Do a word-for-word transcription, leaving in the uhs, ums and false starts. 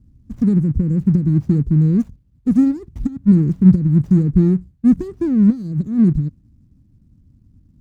That's a bit of a photo for W T O P News. If you like pop news from W T O P, you think you'll love Army Pop.